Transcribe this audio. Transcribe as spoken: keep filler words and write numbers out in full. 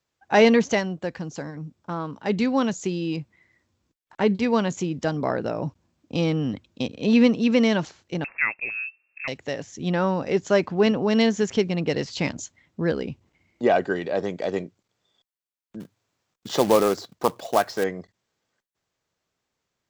I understand the concern. Um, I do want to see, I do want to see Dunbar though, in, in even even in a in a like this. You know, it's like when when is this kid gonna get his chance? Really? Yeah, agreed. I think I think Schelotto is perplexing